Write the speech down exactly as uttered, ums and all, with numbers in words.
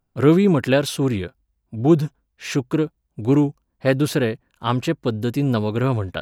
रवी म्हटल्यार सूर्य, बुध, शुक्र, गुरू हे दुसरे, आमचे पद्दतीन नवग्रह म्हणटात.